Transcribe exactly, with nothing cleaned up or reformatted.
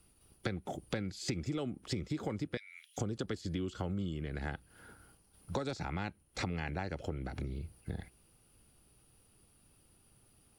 เป็นเป็นสิ่งที่เราสิ่งที่คนที่เป็นคนที่จะไป seduce เขามีเนี่ยนะฮะก็จะสามารถทำงานได้กับคนแบบนี้นะ